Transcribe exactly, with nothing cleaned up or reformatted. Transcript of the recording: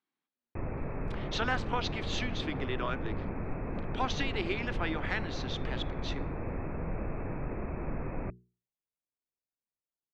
Så lad os prøve at skifte synsvinkel et øjeblik. Prøv at se det hele fra Johannes' perspektiv.